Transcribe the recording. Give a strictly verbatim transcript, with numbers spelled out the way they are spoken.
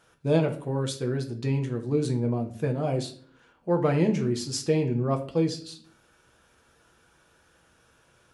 Then, of course, there is the danger of losing them on thin ice or by injury sustained in rough places.